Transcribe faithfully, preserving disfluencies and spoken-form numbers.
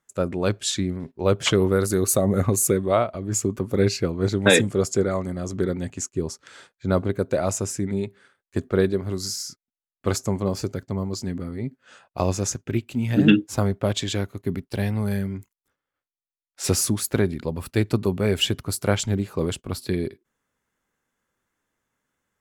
stať lepším, lepšou verziou samého seba, aby som to prešiel. Vieš, že musím Hej. proste reálne nazbierať nejaký skills. Že napríklad tie asasíny, keď prejdem hru s prstom v nose, tak to ma moc nebaví. Ale zase pri knihe mm-hmm. sa mi páči, že ako keby trénujem sa sústrediť, lebo v tejto dobe je všetko strašne rýchle, vieš, proste